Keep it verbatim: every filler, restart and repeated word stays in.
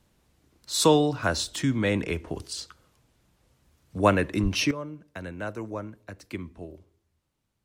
Seoul has two main airports, one at Incheon and another one at Gimpo.